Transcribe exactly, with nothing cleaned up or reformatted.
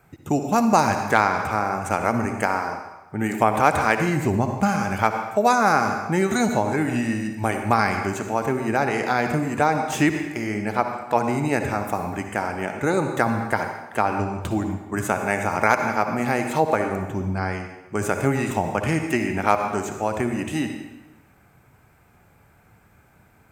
ถูกคว่ำบาตรจากทางสหรัฐอเมริกามันมีความท้าทายที่สูงมากๆนะครับเพราะว่าในเรื่องของเทคโนโลยีใหม่ๆโดยเฉพาะเทคโนโลยีด้าน เอ ไอ เทคโนโลยีด้านชิปเองนะครับตอนนี้เนี่ยทางฝั่งอเมริกาเนี่ยเริ่มจำกัดการลงทุนบริษัทในสหรัฐนะครับไม่ให้เข้าไปลงทุนในบริษัทเทคโนโลยีของประเทศจีนนะครับโดยเฉพาะเทคโนโลยีที่